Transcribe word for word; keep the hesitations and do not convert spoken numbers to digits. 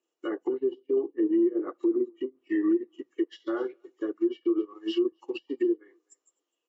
La congestion est liée à la politique du multiplexage établie sur le réseau considéré.